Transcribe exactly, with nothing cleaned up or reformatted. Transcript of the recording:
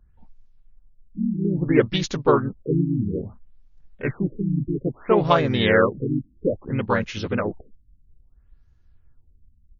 It will be a beast of burden anymore. As he seemed so high in the air, when he stuck in the branches of an oak.